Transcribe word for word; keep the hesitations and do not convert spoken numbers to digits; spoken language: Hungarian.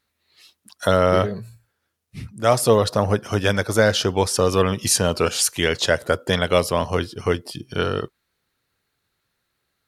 Uh, de azt olvastam, hogy, hogy ennek az első bossa az valami iszonyatos skill check, tehát tényleg az van, hogy, hogy uh,